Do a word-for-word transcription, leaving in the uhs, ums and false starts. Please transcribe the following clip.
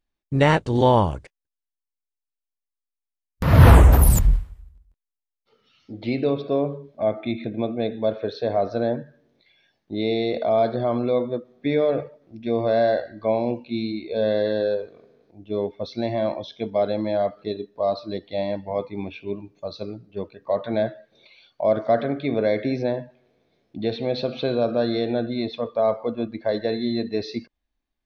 Nat log. जी दोस्तों, आपकी खिदमत में एक बार फिर से हाज़िर हैं। ये आज हम लोग प्योर जो है गाँव की जो फसलें हैं उसके बारे में आपके पास लेके आए हैं। बहुत ही मशहूर फसल जो कि कॉटन है, और कॉटन की वैरायटीज़ हैं जिसमें सबसे ज़्यादा ये ना जी इस वक्त आपको जो दिखाई जा रही है ये देसी